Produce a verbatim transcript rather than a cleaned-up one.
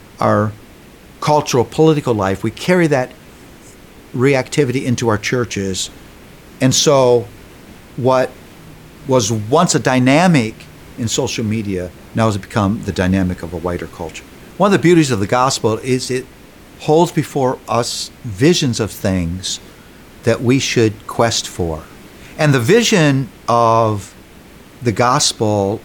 our cultural, political life. We carry that reactivity into our churches. And so what was once a dynamic in social media now has become the dynamic of a wider culture. One of the beauties of the gospel is it holds before us visions of things that we should quest for. And the vision of the gospel